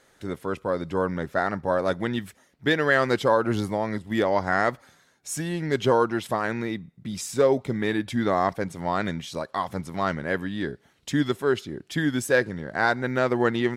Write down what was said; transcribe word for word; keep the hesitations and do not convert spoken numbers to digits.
to the first part of the Jordan McFadden part, like when you've been around the Chargers as long as we all have, seeing the Chargers finally be so committed to the offensive line, and she's like offensive lineman every year, to the first year, to the second year, adding another one even